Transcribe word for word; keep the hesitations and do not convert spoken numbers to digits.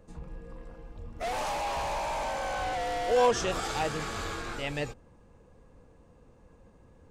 Oh shit, I didn't. Damn it.